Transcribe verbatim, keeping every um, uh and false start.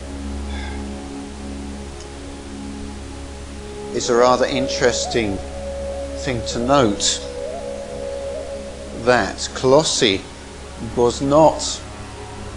is a rather interesting thing to note, that Colossae was not